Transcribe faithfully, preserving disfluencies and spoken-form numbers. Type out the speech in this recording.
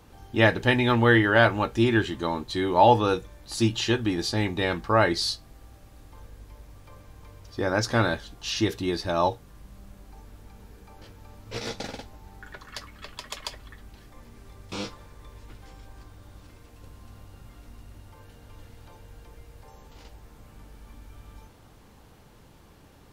Yeah, depending on where you're at and what theaters you're going to, all the seats should be the same damn price. So yeah, that's kind of shifty as hell.